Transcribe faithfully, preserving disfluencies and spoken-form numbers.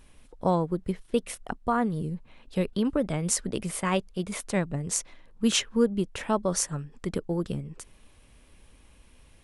all would be fixed upon you, your imprudence would excite a disturbance which would be troublesome to the audience.